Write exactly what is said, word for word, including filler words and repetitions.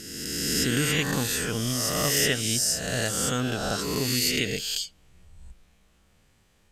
C'est le fréquence sur mise en service à la fin de Parcourus Québec.